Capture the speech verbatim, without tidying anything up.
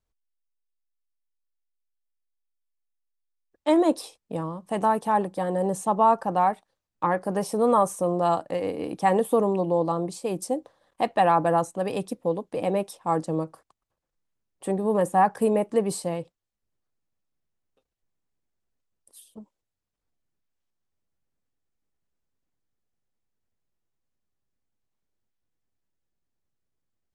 Emek ya, fedakârlık yani, hani, sabaha kadar arkadaşının aslında, eee, kendi sorumluluğu olan bir şey için hep beraber aslında bir ekip olup bir emek harcamak. Çünkü bu mesela kıymetli bir şey. Su